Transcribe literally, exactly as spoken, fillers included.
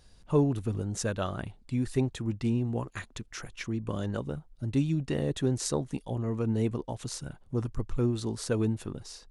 "Hold, villain," said I, "do you think to redeem one act of treachery by another? And do you dare to insult the honour of a naval officer with a proposal so infamous?